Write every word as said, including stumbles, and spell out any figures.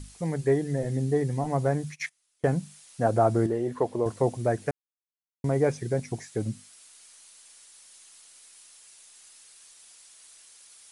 mı değil mi emin değilim ama ben küçükken ya daha böyle ilkokul, ortaokuldayken olmayı gerçekten çok istiyordum.